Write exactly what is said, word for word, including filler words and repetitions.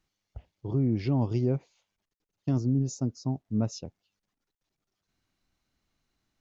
Rue Jean Rieuf, quinze mille cinq cents Massiac